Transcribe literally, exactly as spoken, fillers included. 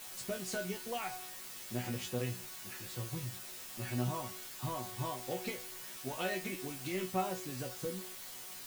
سبنسر يطلع نحن اشترينا، نحن سوينا، نحن ها ها ها اوكي. واي اجري. والجيم باس is a